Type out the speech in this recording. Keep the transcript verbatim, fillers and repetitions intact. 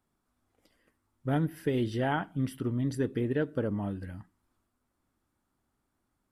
Van fer ja instruments de pedra per a moldre.